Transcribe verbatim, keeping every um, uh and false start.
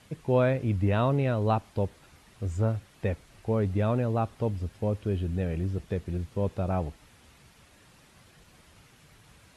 Кой е идеалният лаптоп за теб? Кой е идеалният лаптоп за твоето ежедневие, или за теб, или за твоята работа?